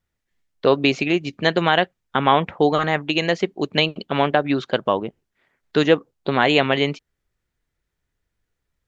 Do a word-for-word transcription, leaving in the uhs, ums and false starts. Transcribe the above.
तो बेसिकली जितना तुम्हारा अमाउंट होगा ना एफडी के अंदर, सिर्फ उतना ही अमाउंट आप यूज कर पाओगे। तो जब तुम्हारी इमरजेंसी